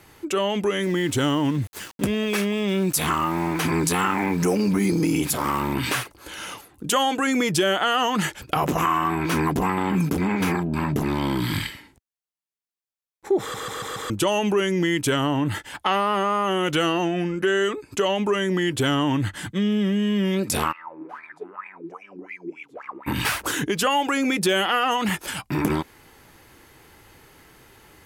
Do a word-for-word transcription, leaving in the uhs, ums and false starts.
Don't bring me down. Mm, down, down, don't bring me down. Don't bring me down. Oh, bum, bum, bum, bum. Don't bring me down. Ah, down, down. Don't bring me down. Mm, down. Don't bring me down.